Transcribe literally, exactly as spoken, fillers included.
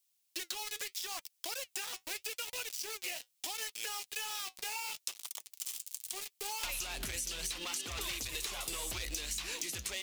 You're going to be shot. Put it down. We did not want to shoot you. Put it down now. Now. Put it down. It's like Christmas. The mask can't leave in the trap. No witness. Used to pray.